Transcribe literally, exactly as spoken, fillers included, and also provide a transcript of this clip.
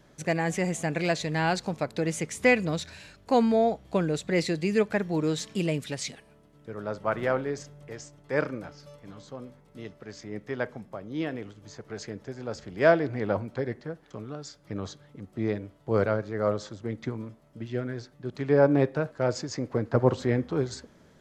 Las ganancias están relacionadas con factores externos, como con los precios de hidrocarburos y la inflación. Pero las variables externas, que no son ni el presidente de la compañía, ni los vicepresidentes de las filiales, ni de la junta directiva, son las que nos impiden poder haber llegado a esos veintiún billones de utilidad neta, casi cincuenta por ciento es